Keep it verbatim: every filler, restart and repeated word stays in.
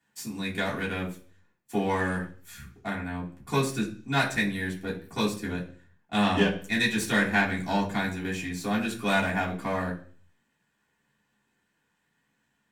recently got rid of for, I don't know, close to, not ten years, but close to it. Um, yeah. And it just started having all kinds of issues. So I'm just glad I have a car